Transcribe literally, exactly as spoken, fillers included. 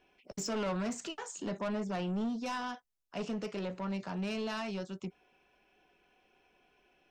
Eso lo mezclas, le pones vainilla, hay gente que le pone canela y otro tipo